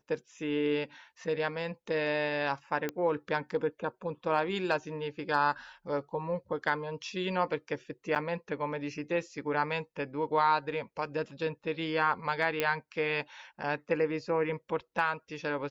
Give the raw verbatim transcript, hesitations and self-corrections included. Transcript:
mettersi seriamente a fare colpi, anche perché appunto la villa significa eh, comunque camioncino, perché effettivamente, come dici te, sicuramente due quadri, un po' di argenteria, magari anche eh, televisori importanti, ce lo possiamo